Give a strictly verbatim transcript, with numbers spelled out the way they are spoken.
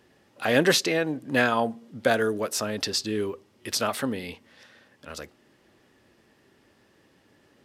I understand now better what scientists do. It's not for me. And I was like,